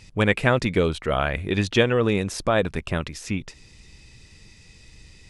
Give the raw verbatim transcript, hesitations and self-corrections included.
When a county goes dry, it is generally in spite of the county seat.